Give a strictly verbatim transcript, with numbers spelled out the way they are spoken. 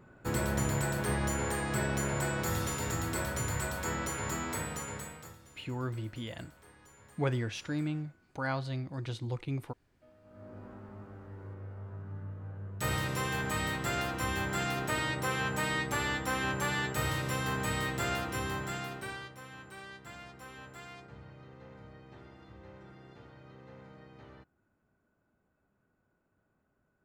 PureVPN. Whether you're streaming, browsing, or just looking for